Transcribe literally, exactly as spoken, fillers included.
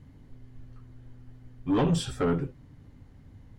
Lunsford